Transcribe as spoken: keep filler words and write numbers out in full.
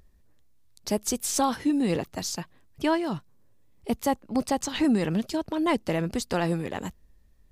Sä et sit saa hymyillä tässä. Joo, joo. Et sä et, mut sä et saa hymyillä. Mä nyt, joo, mä oon näyttelijä, mä pystyn olemaan hymyilemään.